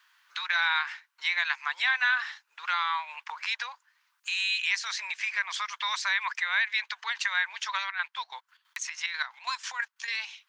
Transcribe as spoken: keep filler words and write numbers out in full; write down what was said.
Dura, llega en las mañanas, dura un poquito, y eso significa, nosotros todos sabemos que va a haber viento puelche, va a haber mucho calor en Antuco. Se llega muy fuerte